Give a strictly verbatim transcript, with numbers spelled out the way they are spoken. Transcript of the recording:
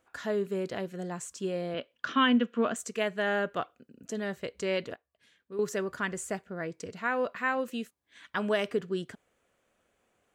COVID over the last year kind of brought us together, but don't know if it did. We also were kind of separated. How how have you, and where could we